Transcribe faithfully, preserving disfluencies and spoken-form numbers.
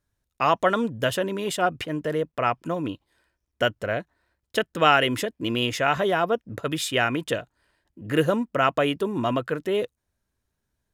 आपणं दशनिमेषाभ्यन्तरे प्राप्नोमि तत्र चत्वारिंशत् निमेषाः यावत् भविष्यामि च गृहं प्रापयितुं मम कृते